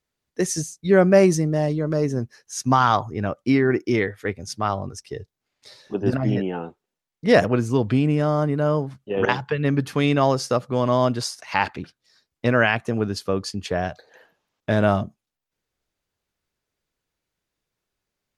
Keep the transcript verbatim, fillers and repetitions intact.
This is, you're amazing, man. You're amazing. Smile, you know, ear to ear, freaking smile on this kid. With his beanie hit, on. Yeah, with his little beanie on, you know, yeah, rapping yeah. in between all this stuff going on, just happy, interacting with his folks in chat. And um,